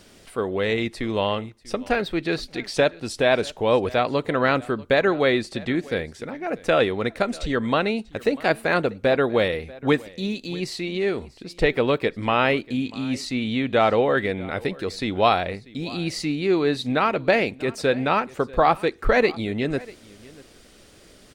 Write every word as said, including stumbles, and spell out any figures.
for way too long. Sometimes we just accept the status quo without looking around for better ways to do things. And I got to tell you, when it comes to your money, I think I found a better way with E E C U. Just take a look at my E E C U dot org and I think you'll see why. E E C U is not a bank. It's a not-for-profit credit union that